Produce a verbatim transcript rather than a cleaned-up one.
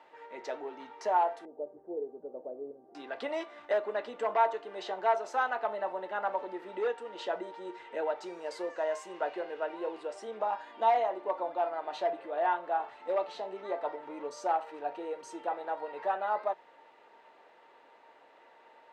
e, cha goli tatu kwa sifuri kutoka kwa Real Madrid. Lakini e, kuna kitu ambacho kimeshangaza sana kama inavyoonekana hapa kwenye video yetu, ni shabiki e, wa timu ya soka ya Simba akiwa amevalia uzi wa Simba, na yeye alikuwa kaungana na mashabiki wa Yanga e, wakishangilia kabumbu hilo safi la K M C kama inavyoonekana hapa.